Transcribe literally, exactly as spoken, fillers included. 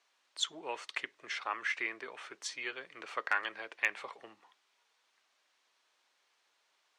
Zu oft kippten schrammstehende Offiziere in der Vergangenheit einfach um.